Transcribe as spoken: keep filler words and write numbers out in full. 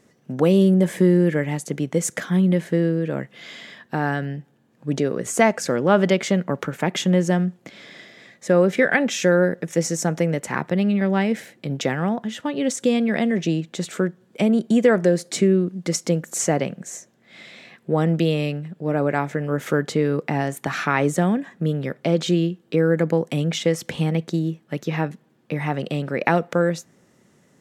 weighing the food, or it has to be this kind of food, or um, we do it with sex or love addiction or perfectionism. So if you're unsure if this is something that's happening in your life in general, I just want you to scan your energy just for any either of those two distinct settings. One being what I would often refer to as the high zone, meaning you're edgy, irritable, anxious, panicky, like you have you're having angry outbursts.